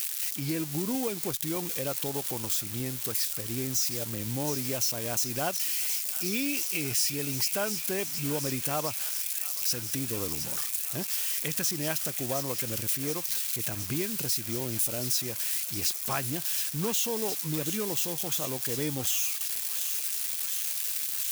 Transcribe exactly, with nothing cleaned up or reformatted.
Y el gurú en cuestión era todo conocimiento, experiencia, memoria, sagacidad y, eh, si el instante lo ameritaba, sentido del humor. ¿eh? Este cineasta cubano al que me refiero, que también residió en Francia y España, no solo me abrió los ojos a lo que vemos